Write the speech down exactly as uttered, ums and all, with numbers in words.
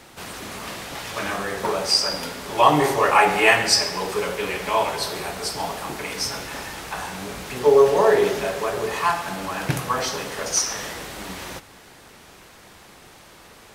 whenever it was, and long before I B M said we'll put a billion dollars, we had the smaller companies, and, and people were worried that what would happen when commercial interests